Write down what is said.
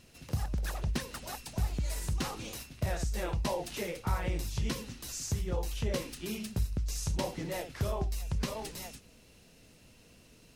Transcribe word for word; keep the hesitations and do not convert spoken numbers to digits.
S M O K I N G C O K E, smoking that coke.